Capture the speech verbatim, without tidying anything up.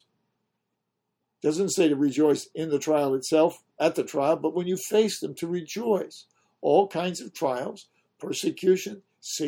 It doesn't say to rejoice in the trial itself, at the trial, but when you face them, to rejoice. All kinds of trials, persecution,